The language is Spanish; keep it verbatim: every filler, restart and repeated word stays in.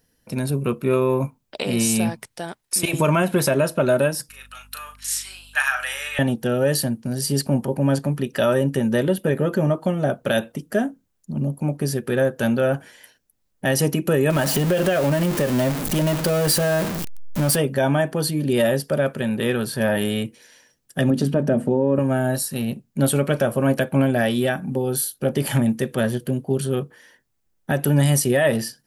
Tienen su propio, eh, sí, forma de expresar Exactamente. las palabras que de pronto Sí, las abrevian y todo eso. Entonces sí es como un poco más complicado de entenderlos, pero creo que uno con la práctica, uno como que se puede ir adaptando a, a ese tipo de idiomas. Sí es verdad, uno en internet tiene toda esa, no sé, gama de posibilidades para aprender. O sea, eh, hay muchas plataformas, eh, no solo plataformas, ahorita con la I A, vos prácticamente puedes hacerte un curso a tus necesidades.